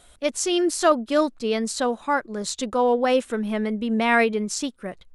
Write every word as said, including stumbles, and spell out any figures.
It seemed so guilty and so heartless to go away from him and be married in secret.